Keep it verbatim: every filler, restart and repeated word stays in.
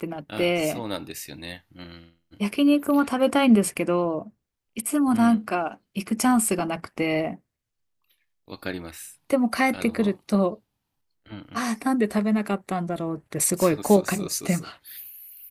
ってなっあ、そて、うなんですよね。うん。焼肉も食べたいんですけど、いつもなんうん。か行くチャンスがなくて、わかります。でも帰ってくるあの、と、うんうん。ああ、なんで食べなかったんだろうってすごいそうそう後悔そうそうそう。してます。